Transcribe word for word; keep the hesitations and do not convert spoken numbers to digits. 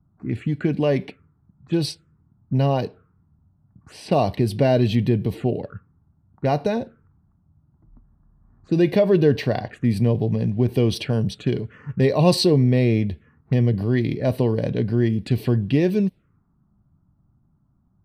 if you could like just not suck as bad as you did before. Got that? So they covered their tracks, these noblemen, with those terms too. They also made him agree, Ethelred agree, to forgive and